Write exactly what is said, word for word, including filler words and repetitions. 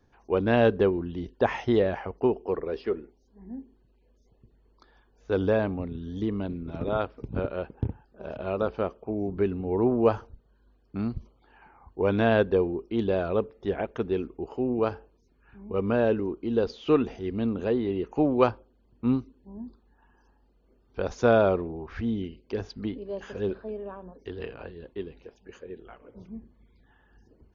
ونادوا لتحيا حقوق الرجل. سلام لمن رفقوا بالمروة ونادوا إلى ربط عقد الأخوة ومالوا إلى الصلح من غير قوة فساروا في كسب خير العمل إلى إلى كسب خير العمل.